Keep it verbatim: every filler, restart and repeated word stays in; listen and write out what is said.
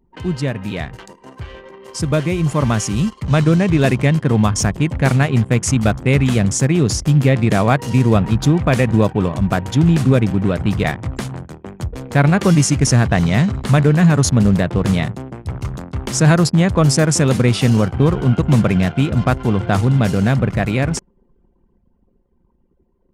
ujar dia. Sebagai informasi, Madonna dilarikan ke rumah sakit karena infeksi bakteri yang serius hingga dirawat di ruang I C U pada dua puluh empat Juni dua ribu dua puluh tiga. Karena kondisi kesehatannya, Madonna harus menunda turnya. Seharusnya konser Celebration World Tour untuk memperingati empat puluh tahun Madonna berkarir